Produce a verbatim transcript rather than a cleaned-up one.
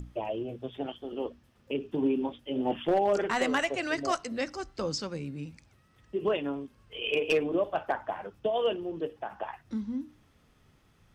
Y ahí entonces nosotros estuvimos en Oporto. Además de que no es, co- no es costoso, baby. Bueno, eh, Europa está caro, todo el mundo está caro. Uh-huh.